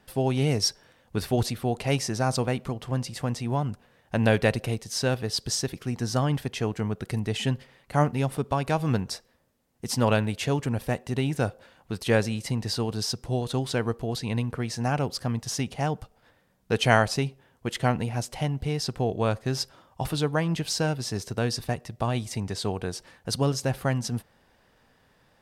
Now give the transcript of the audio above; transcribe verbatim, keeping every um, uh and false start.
four years, with forty-four cases as of April twenty twenty-one, and no dedicated service specifically designed for children with the condition currently offered by government. It's not only children affected either, with Jersey Eating Disorders Support also reporting an increase in adults coming to seek help. The charity, which currently has ten peer support workers, offers a range of services to those affected by eating disorders, as well as their friends and